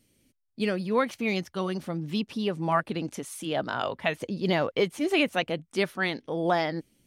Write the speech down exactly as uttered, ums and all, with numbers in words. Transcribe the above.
you know, your experience going from V P of marketing to C M O, because, you know, it seems like it's like a different lens